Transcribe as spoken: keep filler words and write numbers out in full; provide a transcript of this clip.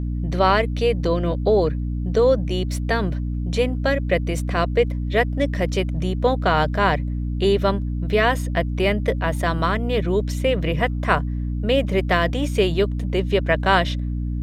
द्वार के दोनों ओर, दो दीपस्तंभ, जिन पर प्रतिस्थापित रत्नखचित दीपों का आकार, एवं व्यास अत्यंत असामान्य रूप से वृहत था, में धृतादि से युक्त दिव्य प्रकाश,